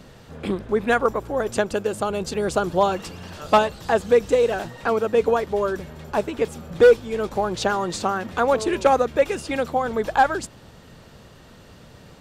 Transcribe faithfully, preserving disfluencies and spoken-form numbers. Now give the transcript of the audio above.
We've never before attempted this on Engineers Unplugged, but as big data and with a big whiteboard, I think it's big unicorn challenge time. I want you to draw the biggest unicorn we've ever seen.